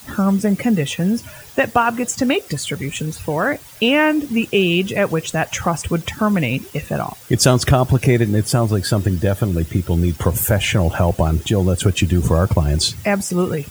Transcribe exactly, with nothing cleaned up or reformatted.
terms and conditions that Bob gets to make distributions for, and the age at which that trust would terminate, if at all. It sounds complicated, and it sounds like something definitely people need professional help on. Jill, that's what you do for our clients. Absolutely.